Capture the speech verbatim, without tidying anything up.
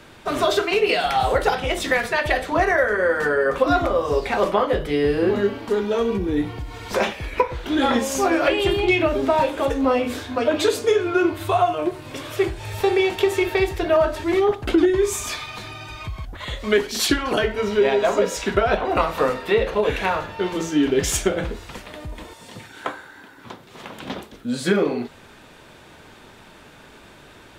On social media, we're talking Instagram, Snapchat, Twitter. Whoa, Calabunga, dude. We're, we're lonely. Please. I, I just need a like on my, my... I just need a little follow. Send me a kissy face to know it's real. Please. Make sure to like this video. Yeah, that was subscribe. That went on for a bit. Holy cow. And we'll see you next time. Zoom.